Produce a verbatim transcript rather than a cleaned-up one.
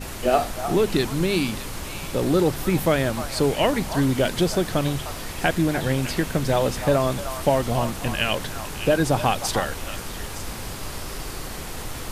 Yeah. Look at me, the little thief I am. So already three, we got Just Like Honey, Happy When It Rains, Here Comes Alice, Head On, Far Gone, and Out. That is a hot start.